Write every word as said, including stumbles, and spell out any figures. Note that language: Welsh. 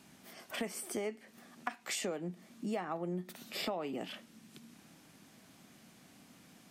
Rhithdyb, acsiwn, iawn, lloer.